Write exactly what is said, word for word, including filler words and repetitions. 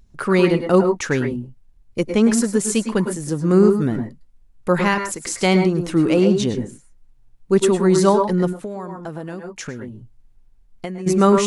create an oak tree. It thinks of the sequences of movement, perhaps extending through ages, which will result in the form of an oak tree. And these motions